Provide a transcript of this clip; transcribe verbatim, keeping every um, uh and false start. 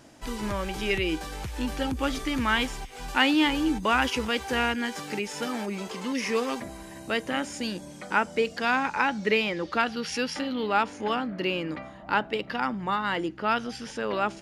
os nomes direito. Então pode ter mais. Aí aí embaixo vai estar tá na descrição o link do jogo. Vai estar tá assim: A P K Adreno, caso o seu celular for Adreno. A P K Mali, caso o seu celular for